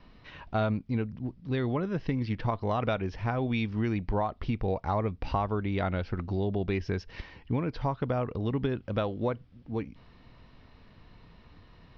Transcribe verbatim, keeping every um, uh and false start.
Um, you know, Larry, one of the things you talk a lot about is how we've really brought people out of poverty on a sort of global basis. You want to talk about a little bit about what what